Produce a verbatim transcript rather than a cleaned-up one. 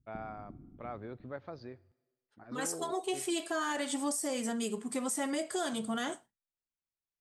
para ver o que vai fazer. Mas Mas eu, como que fica a área de vocês, amigo? Porque você é mecânico, né?